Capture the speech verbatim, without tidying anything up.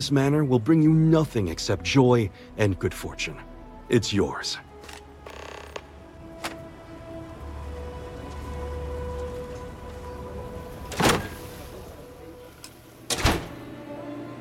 This manor will bring you nothing except joy and good fortune. It's yours.